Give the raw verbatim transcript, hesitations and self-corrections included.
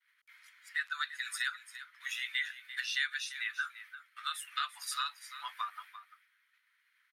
Следовательсем пуҫиле ӗҫе вӗҫленӗ, ӑна суда пӑхса мапанӑ.